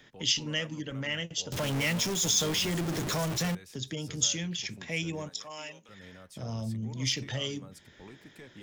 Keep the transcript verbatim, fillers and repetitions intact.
It should enable you to manage the financials associated with the content that's being consumed. It should pay you on time. Um, you should pay